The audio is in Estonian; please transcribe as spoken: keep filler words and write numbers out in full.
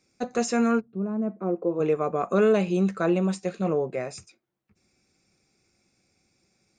Tootjate sõnul tuleneb alkoholivaba õlle hind kallimast tehnoloogiast.